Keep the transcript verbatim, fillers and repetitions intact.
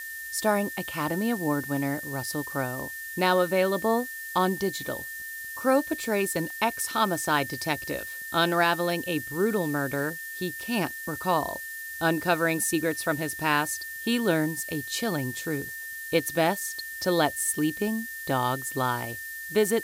starring Academy Award winner Russell Crowe. Now available on digital. Crowe portrays an ex-homicide detective, unraveling a brutal murder he can't recall. Uncovering secrets from his past, he learns a chilling truth. It's best to let sleeping dogs lie. Visit